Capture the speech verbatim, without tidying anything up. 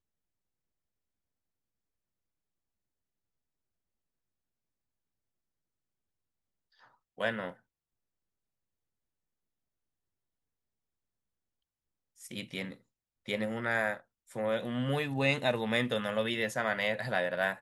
Bueno, sí, tiene, tienes una, fue un muy buen argumento, no lo vi de esa manera, la verdad.